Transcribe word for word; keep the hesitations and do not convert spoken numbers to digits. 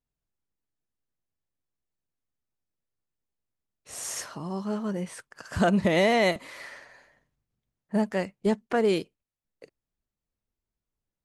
そうですかね。なんか、やっぱり、